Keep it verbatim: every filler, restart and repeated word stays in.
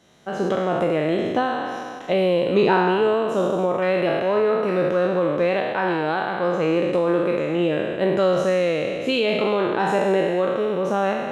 Súper materialista. Eh, mis amigos son como redes de apoyo que me pueden volver a ayudar a conseguir todo lo que tenía. Entonces, sí, es como hacer networking, vos sabés.